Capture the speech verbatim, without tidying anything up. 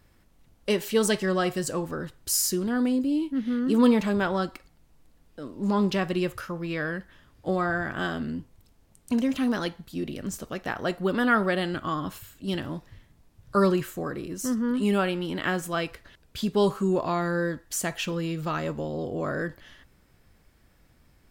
it feels like your life is over sooner, maybe. Mm-hmm. Even when you're talking about, like, longevity of career, or um, even you're talking about, like, beauty and stuff like that. Like, women are written off, you know, early forties. Mm-hmm. You know what I mean? As, like, people who are sexually viable, or